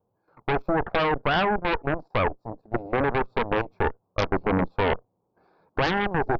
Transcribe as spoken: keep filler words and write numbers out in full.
Wherefore twelve valuable insights into the universal nature of the human soul. Brown has